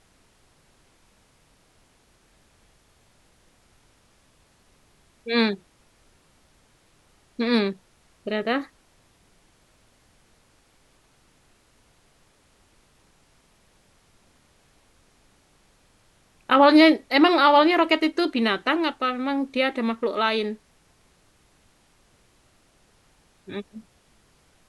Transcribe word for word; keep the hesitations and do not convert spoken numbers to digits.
Hmm. Hmm. Ternyata. Awalnya, emang awalnya roket itu binatang apa memang dia ada makhluk lain? Hmm.